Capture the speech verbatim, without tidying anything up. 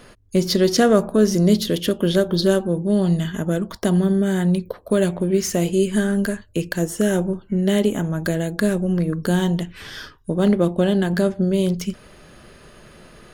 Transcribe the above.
Ekiro ky'abakozi n'ekiro ky'okujaguza abo boona abarikutamu amaani kukora kubiisaho ihanga, eka zaabo nari amagara gaabo omu Uganda oba nibakora na gavumenti